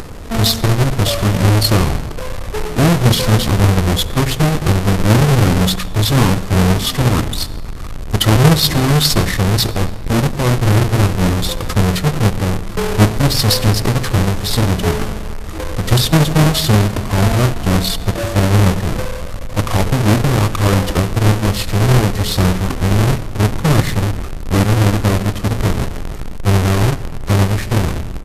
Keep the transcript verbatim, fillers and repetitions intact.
Discover Whisper on its own. All whispers are one of the most personal and rewarding ways to preserve real stories. The Terminal Stories sessions are forty-five minute interviews between two people with the assistance of a trained facilitator. Participants will receive a compact disc with the full interview. A copy will be archived at the Midwest General Center and, with permission, later made available to the public. And now, I wish you